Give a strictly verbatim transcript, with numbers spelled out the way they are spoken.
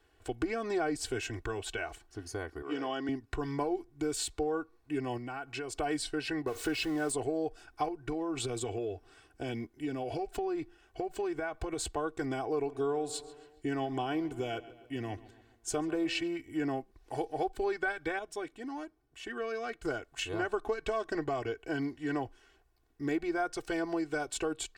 Well, be on the ice fishing pro staff. That's exactly right. You know, I mean, promote this sport, you know, not just ice fishing, but fishing as a whole, outdoors as a whole. And, you know, hopefully, hopefully that put a spark in that little girl's, you know, mind that, you know, someday she, you know, ho- hopefully that dad's like, you know what, she really liked that. She yeah. never quit talking about it. And, you know, maybe that's a family that starts